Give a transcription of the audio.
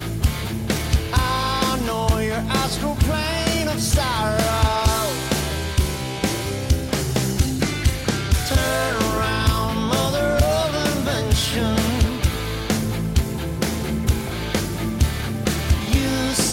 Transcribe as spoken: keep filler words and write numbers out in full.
I know your astral plane of sorrow. Turn around, mother of invention.